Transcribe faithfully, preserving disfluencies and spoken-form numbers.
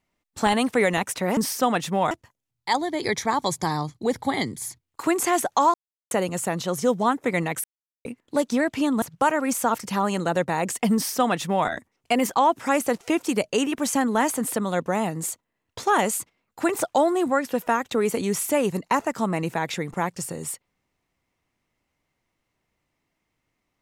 Planning for your next trip and so much more. Elevate your travel style with Quince. Quince has all setting essentials you'll want for your next trip, like European buttery soft Italian leather bags and so much more. And is all priced at fifty to eighty percent less than similar brands. Plus, Quince only works with factories that use safe and ethical manufacturing practices.